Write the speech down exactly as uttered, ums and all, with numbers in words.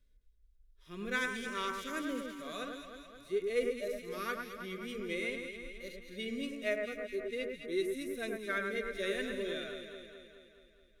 हमरा ई आशा नहि छल जे एहि स्मार्ट टीवी मे स्ट्रीमिंग ऐपक एतेक बेसी संख्या में चयन होयत।